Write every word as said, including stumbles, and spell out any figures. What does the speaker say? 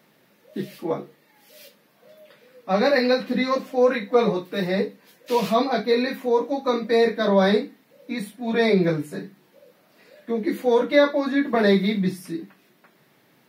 Equal. अगर angle three और four equal होते हैं तो हम अकेले फोर को कंपेयर करवाएं इस पूरे एंगल से, क्योंकि फोर के अपोजिट बनेगी बीसी।